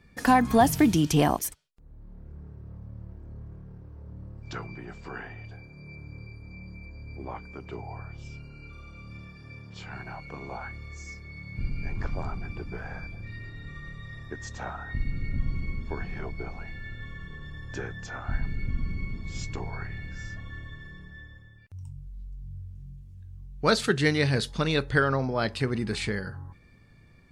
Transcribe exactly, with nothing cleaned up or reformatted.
Card Plus for details. Don't be afraid. Lock the doors. Turn out the lights. And climb into bed. It's time for Hillbilly Dead Time Stories. West Virginia has plenty of paranormal activity to share.